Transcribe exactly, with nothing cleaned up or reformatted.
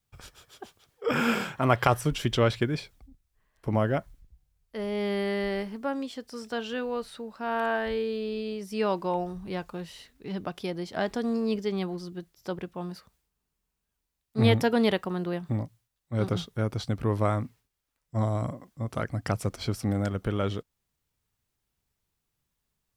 A na kacu ćwiczyłaś kiedyś? Pomaga? Yy, chyba mi się to zdarzyło, słuchaj, z jogą jakoś, chyba kiedyś, ale to nigdy nie był zbyt dobry pomysł. Nie, mhm. tego nie rekomenduję. No, ja, mhm. też, ja też nie próbowałem. No, no tak, na kaca to się w sumie najlepiej leży.